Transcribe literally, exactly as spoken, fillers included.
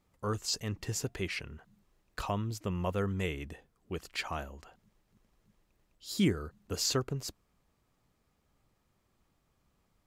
Earth's anticipation, comes the mother maid with child. Here the serpent's